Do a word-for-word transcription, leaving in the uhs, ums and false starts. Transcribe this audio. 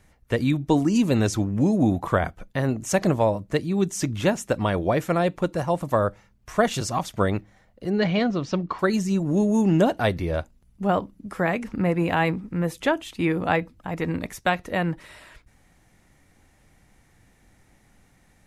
that you believe in this woo-woo crap, and second of all, that you would suggest that my wife and I put the health of our precious offspring in the hands of some crazy woo-woo nut idea. Well, Greg, maybe I misjudged you. I, I didn't expect, and...